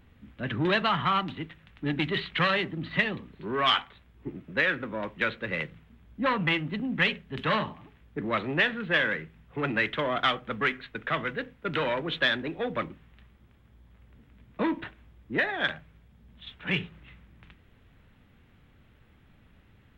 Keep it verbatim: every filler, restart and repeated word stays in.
But whoever harms it will be destroyed themselves. Rot. There's the vault just ahead. Your men didn't break the door. It wasn't necessary. When they tore out the bricks that covered it, the door was standing open. Open? Yeah. Strange.